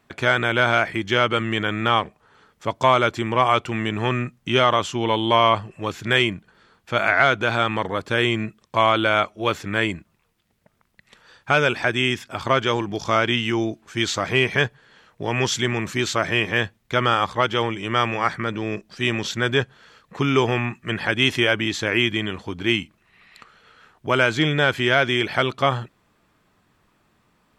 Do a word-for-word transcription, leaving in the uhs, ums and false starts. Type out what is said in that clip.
كان لها حجابا من النار، فقالت امرأة منهن: يا رسول الله، واثنين، فأعادها مرتين، قال: واثنين. هذا الحديث أخرجه البخاري في صحيحه، ومسلم في صحيحه، كما أخرجه الإمام أحمد في مسنده، كلهم من حديث أبي سعيد الخدري. ولا زلنا في هذه الحلقة